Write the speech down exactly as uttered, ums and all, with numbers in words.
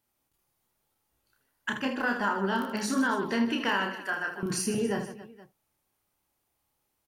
Aquest retaule és una autèntica acta de concili de fe.